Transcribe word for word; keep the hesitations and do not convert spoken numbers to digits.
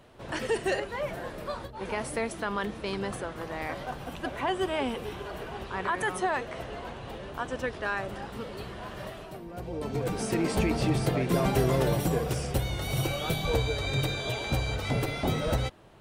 I guess there's someone famous over there. It's the president. I don't Ataturk. know. Ataturk died. The level of what the city streets used to be down below like this.